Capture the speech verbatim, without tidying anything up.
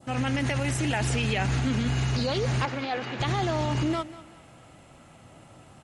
Normalmente voy sin la silla. Uh-huh. ¿Y hoy has venido al hospital o...? No, no.